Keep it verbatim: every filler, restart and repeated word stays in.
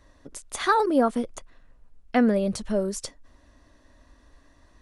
"Tell me of it," Emily interposed.